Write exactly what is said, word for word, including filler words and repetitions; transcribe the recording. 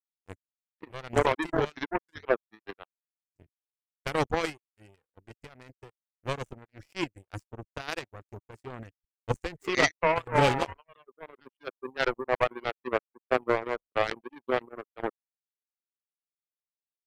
Allora no, no, di molti, di molti di classifica. Sì. Però poi eh, obiettivamente loro sono riusciti a sfruttare qualche occasione offensiva. Sì, no, no, no, no, no, sono riusciti a segnare una palla inattiva sfruttando la nostra individuale,